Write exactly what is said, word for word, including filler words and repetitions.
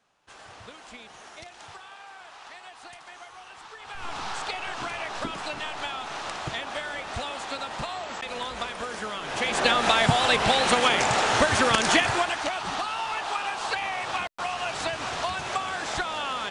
Lucic in front, and it's saved by Rollins. Rebound, Skinner right across the net mouth, and very close to the post. Right along by Bergeron, chased down by Hall, he pulls away. Bergeron, jet one across.